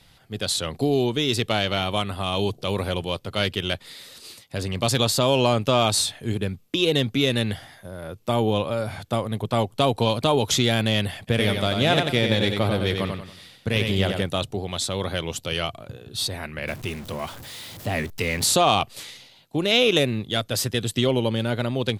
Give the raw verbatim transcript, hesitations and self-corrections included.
Mitäs se on? Kuu viisi päivää vanhaa uutta urheiluvuotta kaikille. Helsingin Pasilassa ollaan taas yhden pienen pienen äh, tauo, äh, tau, niin kuin tau, tauko, tauoksi jääneen perjantain jälkeen, jälkeen, eli kahden viikon breikin jälkeen taas puhumassa urheilusta, ja sehän meidät intoa täyteen saa. Kun eilen, ja tässä tietysti joululomien aikana muuten